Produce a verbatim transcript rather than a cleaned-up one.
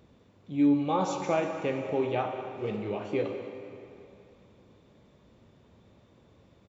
You must try Tempoyak when you are here.